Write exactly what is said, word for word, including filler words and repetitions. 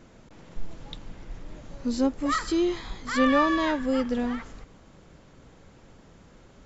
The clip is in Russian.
запусти зеленая выдра